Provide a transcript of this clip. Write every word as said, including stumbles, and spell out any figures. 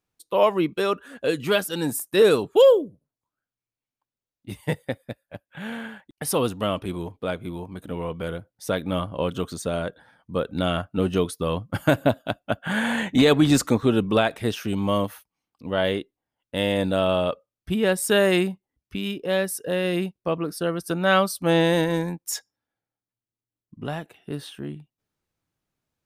Restore, rebuild, address, and instill. Woo! Yeah. It's always brown people, black people making the world better. It's like, nah, all jokes aside. But nah, no jokes though. Yeah, we just concluded Black History Month, right? And uh P S A, P S A, public service announcement. Black History